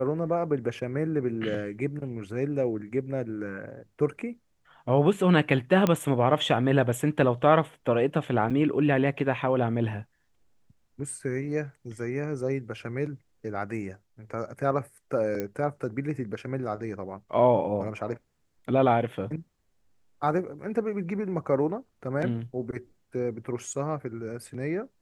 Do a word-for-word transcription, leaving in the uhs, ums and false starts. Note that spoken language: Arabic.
مكرونه بقى بالبشاميل بالجبنه الموزاريلا والجبنه التركي. هو بص، هو انا اكلتها بس ما بعرفش اعملها، بس انت لو تعرف طريقتها في العميل قول لي عليها كده احاول اعملها. بص هي زيها زي البشاميل العاديه. انت تعرف تعرف تتبيله البشاميل العاديه طبعا، اه ولا اه. مش عارف؟ لا لا عارفها. عارف. انت بتجيب المكرونه تمام، امم. وبترصها في الصينيه.